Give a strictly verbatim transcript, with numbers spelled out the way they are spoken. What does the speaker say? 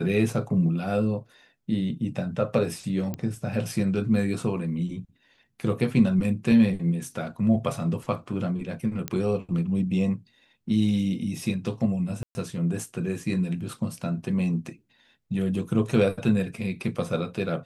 estrés acumulado y, y tanta presión que está ejerciendo el medio sobre mí, creo que finalmente me, me está como pasando factura. Mira que no he podido dormir muy bien y, y siento como una sensación de estrés y de nervios constantemente. Yo, yo creo que voy a tener que, que pasar a terapia.